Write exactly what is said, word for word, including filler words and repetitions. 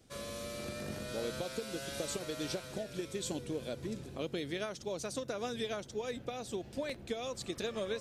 Bon, Button, de toute façon, avait déjà complété son tour rapide. Après, virage trois. Ça saute avant le virage trois. Il passe au point de corde, ce qui est très mauvais.